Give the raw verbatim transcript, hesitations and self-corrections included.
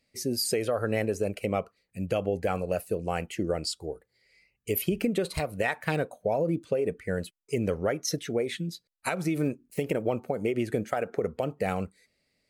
Cesar Hernandez then came up and doubled down the left field line, two runs scored. If he can just have that kind of quality plate appearance in the right situations, I was even thinking at one point maybe he's going to try to put a bunt down